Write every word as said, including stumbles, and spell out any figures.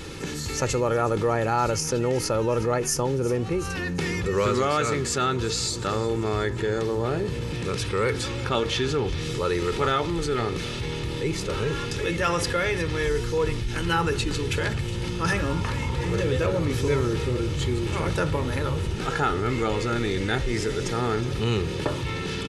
such a lot of other great artists and also a lot of great songs that have been picked. The Rising, the Rising Sun. Sun just stole my girl away. That's correct. Cold Chisel. Bloody rip. What album was it on? East, I think. We're Dallas Green and we're recording another Chisel track. Oh, hang on. We've never done one before. Never recorded a Chisel track. Oh, don't bite my head off. I can't remember. I was only in nappies at the time. Mm.